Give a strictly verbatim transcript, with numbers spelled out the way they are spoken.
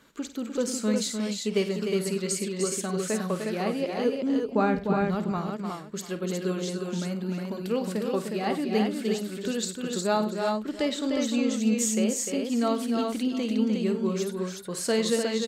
perturbações e devem reduzir a circulação ferroviária a um quarto normal. Os trabalhadores do Comando e Controlo Ferroviário da Infraestruturas de Portugal protestam nos dias vinte e sete, vinte e nove e trinta e um de agosto, ou seja,